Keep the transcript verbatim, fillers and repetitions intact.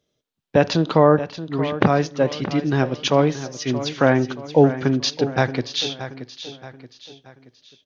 Bettencourt replies that he didn't have a choice since Frank opened the package.